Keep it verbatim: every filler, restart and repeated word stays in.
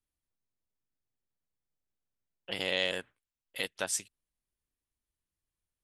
Eh, esta sí.